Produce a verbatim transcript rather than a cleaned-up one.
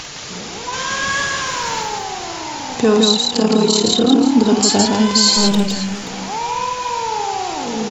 Пес второй сезон двадцатая серия.